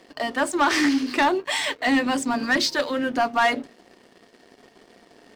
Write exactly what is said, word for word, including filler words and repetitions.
äh, das machen kann, äh, was man möchte, ohne dabei